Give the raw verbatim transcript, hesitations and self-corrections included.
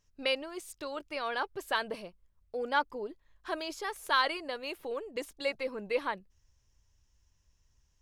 ਮੈਨੂੰ ਇਸ ਸਟੋਰ 'ਤੇ ਆਉਣਾ ਪਸੰਦ ਹੈ। ਉਹਨਾਂ ਕੋਲ ਹਮੇਸ਼ਾ ਸਾਰੇ ਨਵੇਂ ਫ਼ੋਨ ਡਿਸਪਲੇ 'ਤੇ ਹੁੰਦੇ ਹਨ।